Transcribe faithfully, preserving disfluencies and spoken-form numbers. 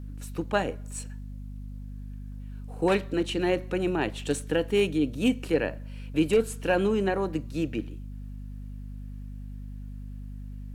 вступается. Хольт начинает понимать, что стратегия Гитлера ведет страну и народ к гибели.